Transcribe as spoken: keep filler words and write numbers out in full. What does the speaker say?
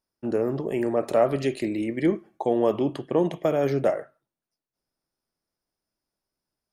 andando em uma trave de equilíbrio com um adulto pronto para ajudar.